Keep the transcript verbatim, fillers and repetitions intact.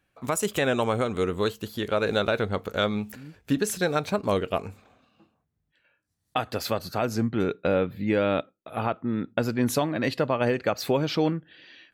Was ich gerne nochmal hören würde, wo ich dich hier gerade in der Leitung habe, ähm, mhm. wie bist du denn an Schandmaul geraten? Ah, das war total simpel. Äh, wir hatten, also den Song Ein echter wahrer Held gab's vorher schon